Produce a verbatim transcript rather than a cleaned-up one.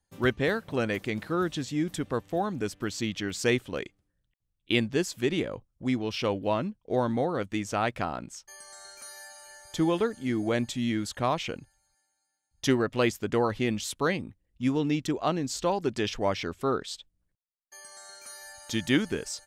Repair Clinic encourages you to perform this procedure safely. In this video, we will show one or more of these icons to alert you when to use caution. To replace the door hinge spring, you will need to uninstall the dishwasher first. To do this,